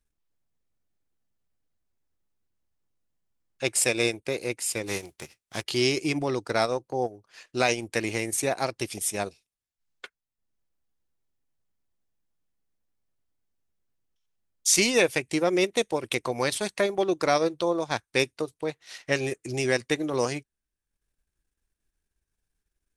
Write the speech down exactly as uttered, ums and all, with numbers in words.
Excelente, excelente. Aquí involucrado con la inteligencia artificial. Sí, efectivamente, porque como eso está involucrado en todos los aspectos, pues el ni- nivel tecnológico